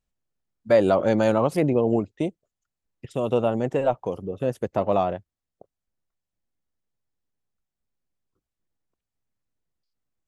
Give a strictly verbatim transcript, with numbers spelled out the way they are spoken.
Bella, eh, ma è una cosa che dicono molti e sono totalmente d'accordo, cioè, è spettacolare.